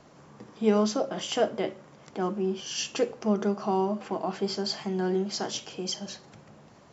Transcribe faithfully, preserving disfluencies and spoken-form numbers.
he also assured that there will be strict protocol for officers handling such cases